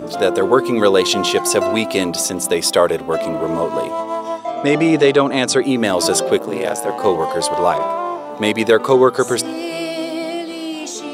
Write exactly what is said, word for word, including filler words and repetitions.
that their working relationships have weakened since they started working remotely. Maybe they don't answer emails as quickly as their coworkers would like. Maybe their coworker